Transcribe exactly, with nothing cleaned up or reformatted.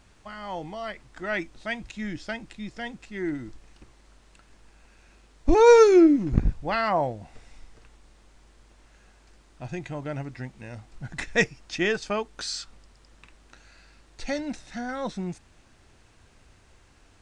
Wow, Mike, great. Thank you, thank you, thank you. Woo! Wow. I think I'll go and have a drink now. Okay, cheers, folks. ten thousand